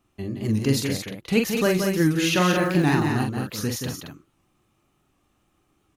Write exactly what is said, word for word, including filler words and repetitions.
in the district takes place through Sharda Canal Network System.